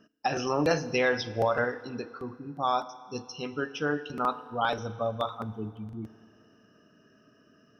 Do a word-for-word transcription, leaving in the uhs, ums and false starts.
As long as there's water in the cooking pot, the temperature cannot rise above one hundred degrees.